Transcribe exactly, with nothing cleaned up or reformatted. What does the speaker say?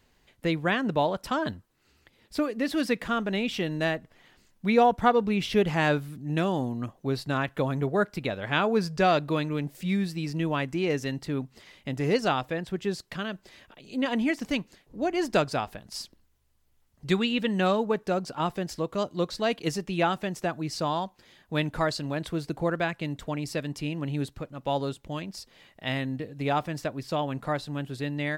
They ran the ball a ton. So this was a combination that we all probably should have known was not going to work together. How was Doug going to infuse these new ideas into, into his offense, which is kind of, you know, and here's the thing. What is Doug's offense? Do we even know what Doug's offense look, looks like? Is it the offense that we saw when Carson Wentz was the quarterback in twenty seventeen when he was putting up all those points? And the offense that we saw when Carson Wentz was in there